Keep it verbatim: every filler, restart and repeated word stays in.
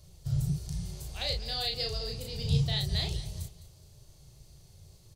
I had no idea what we could even eat that night.